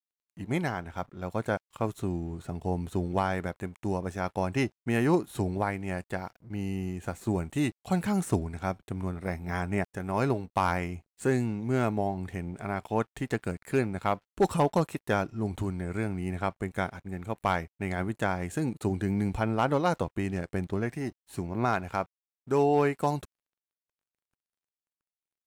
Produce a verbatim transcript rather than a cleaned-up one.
อีกไม่นานนะครับเราก็จะเข้าสู่สังคมสูงวัยแบบเต็มตัวประชากรที่มีอายุสูงวัยเนี่ยจะมีสัดส่วนที่ค่อนข้างสูงนะครับจำนวนแรงงานเนี่ยจะน้อยลงไปซึ่งเมื่อมองเห็นอนาคตที่จะเกิดขึ้นนะครับพวกเขาก็คิดจะลงทุนในเรื่องนี้นะครับเป็นการอัดเงินเข้าไปในงานวิจัยซึ่งสูงถึง หนึ่งพัน ล้านดอลลาร์ต่อปีเนี่ยเป็นตัวเลขที่สูงมากๆนะครับโดยกอง